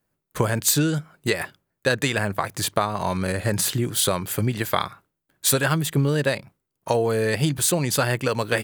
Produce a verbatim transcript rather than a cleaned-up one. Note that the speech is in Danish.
På hans side, ja, der deler han faktisk bare om øh, hans liv som familiefar. Så det er ham, vi skal møde i dag. Og øh, helt personligt, så har jeg glædet mig